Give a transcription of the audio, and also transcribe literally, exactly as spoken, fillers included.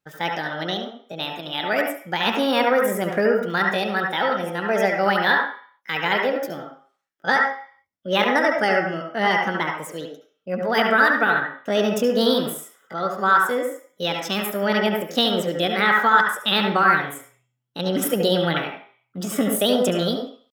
effect on winning than Anthony Edwards. But Anthony Edwards has improved month in, month out, and his numbers are going up. I gotta give it to him. But we had another player uh, come back this week. Your boy Bron Bron played in two games, both losses. He had a chance to win against the Kings, who didn't have Fox and Barnes, and he missed the game winner, which is insane to me.